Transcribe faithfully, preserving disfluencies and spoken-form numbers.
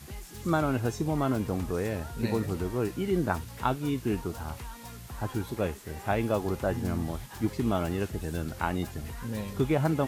십만 원에서 십오만 원 정도의 기본소득을 네. 일 인당 아기들도 다 다 줄 수가 있어요. 사 인 가구로 따지면 뭐 육십만 원 이렇게 되는 안이죠. 네. 그게 한덩